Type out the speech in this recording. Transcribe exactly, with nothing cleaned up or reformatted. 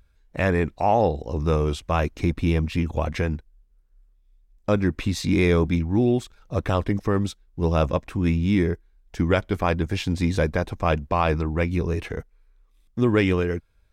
and in all of those by K P M G Huazhen. Under P C A O B rules, accounting firms will have up to a year to rectify deficiencies identified by the regulator. The regulator